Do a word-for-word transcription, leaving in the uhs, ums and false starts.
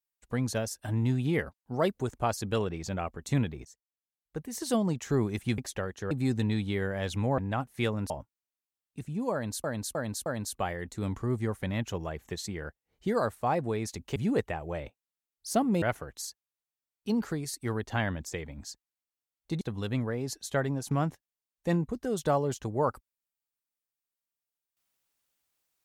brings us a new year, ripe with possibilities and opportunities. But this is only true if you start your view the new year as more and not feel inspired. If you are inspired, inspired, inspired to improve your financial life this year, here are five ways to view it that way. Some major efforts. Increase your retirement savings. Did you have a living raise starting this month? Then put those dollars to work.